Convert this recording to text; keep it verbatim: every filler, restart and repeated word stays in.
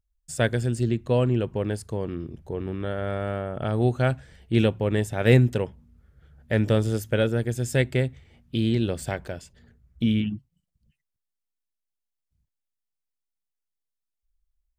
sacas el silicón y lo pones con, con una aguja y lo pones adentro. Entonces esperas a que se seque y lo sacas. Y